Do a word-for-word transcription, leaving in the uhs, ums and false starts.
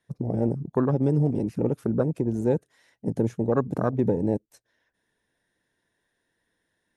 معينة، وكل واحد منهم يعني خلي بالك في البنك بالذات، انت مش مجرد بتعبي بيانات.